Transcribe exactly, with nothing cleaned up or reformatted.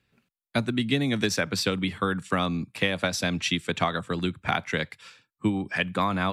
At the beginning of this episode, we heard from K F S M chief photographer Luke Patrick, who had gone out